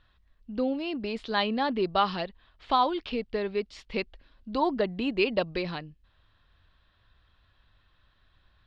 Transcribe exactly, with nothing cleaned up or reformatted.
ਦੋਵੇਂ ਬੇਸਲਾਈਨਾਂ ਦੇ ਬਾਹਰ ਫਾਉਲ ਖੇਤਰ ਵਿੱਚ ਸਥਿਤ ਦੋ ਗੱਡੀ ਦੇ ਡੱਬੇ ਹਨ।